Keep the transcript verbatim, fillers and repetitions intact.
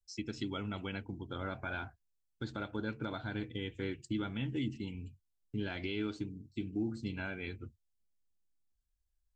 necesitas igual una buena computadora para, pues, para poder trabajar eh, efectivamente y sin, sin lagueos, sin, sin bugs ni nada de eso.